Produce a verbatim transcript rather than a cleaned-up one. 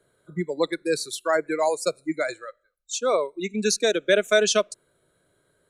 People look at this, subscribe to it, all the stuff that you guys are up to. Sure. You can just go to Better Photoshop.